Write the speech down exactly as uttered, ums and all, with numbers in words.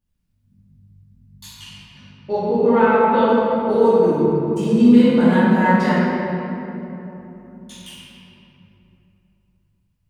Okpokoro atọ odo dị n'ime mkpanaka aja.